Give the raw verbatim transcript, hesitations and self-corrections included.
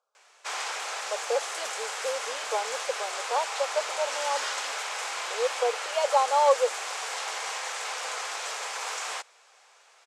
मत्स्य बुद्धे दी बनत बनता चकत करने आली में पड़ती है जाना होगे।